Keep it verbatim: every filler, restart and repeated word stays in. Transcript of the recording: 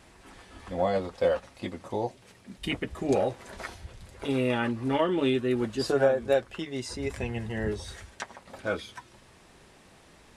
And why is it there? Keep it cool? Keep it cool. And normally they would just... So that, that P V C thing in here is... has